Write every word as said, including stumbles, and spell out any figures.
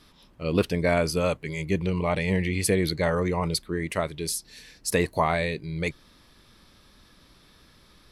uh, lifting guys up and, and getting them a lot of energy. He said he was a guy early on in his career. He tried to just stay quiet and make